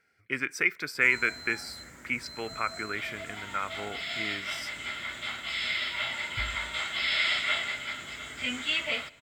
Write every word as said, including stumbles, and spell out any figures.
Is it safe to say that this peaceful population in the novel is